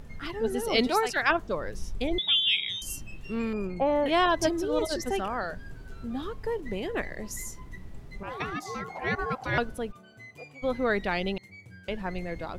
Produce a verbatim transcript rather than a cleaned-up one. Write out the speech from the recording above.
I don't was know. Was this indoors like, or outdoors? Indoors. Mm. And yeah, that's a little bit bizarre. Like, not good manners. Dogs, like people who are dining and having their dog